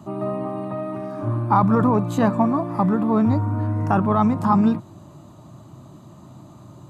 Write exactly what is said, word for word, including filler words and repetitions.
Upload হচ্ছে, এখনও upload হয়নি। তারপর আমি থাম্বনেল